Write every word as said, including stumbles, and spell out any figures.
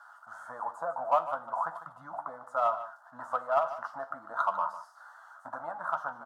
ורוצה הגורל ואני נוחת בדיוק באמצע לוויה של שני פעילי חמאס. מדמיין לך שאני